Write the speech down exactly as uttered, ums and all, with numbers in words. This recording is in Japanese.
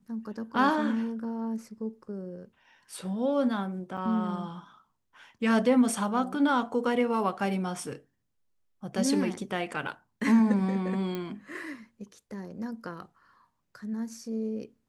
なんかだからその映ああ、画すごく、そうなんうん、だ。いや、でも砂漠の憧れはわかります。私も行ねきたいから。うんうえ んうん。行きたい。なんか悲しい。